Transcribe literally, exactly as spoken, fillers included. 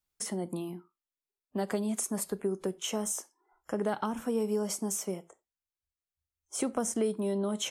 над нею. Наконец наступил тот час, когда арфа явилась на свет. Всю последнюю ночь